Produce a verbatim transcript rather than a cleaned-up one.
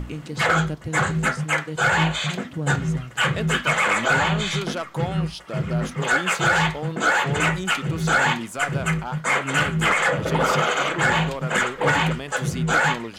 em que a sua carteira profissional deve estar atualizada. Entretanto, o balanço já consta das províncias onde foi institucionalizada a Armed, agência produtora de medicamentos e tecnologia.